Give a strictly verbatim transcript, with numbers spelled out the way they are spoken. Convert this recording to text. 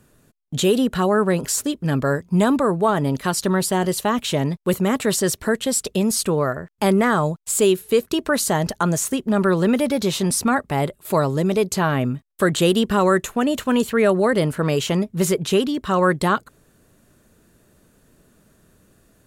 J D Power ranks Sleep Number number one in customer satisfaction with mattresses purchased in-store. And now, save fifty percent on the Sleep Number Limited Edition Smart Bed for a limited time. For J D Power twenty twenty-three award information, visit j d power dot com.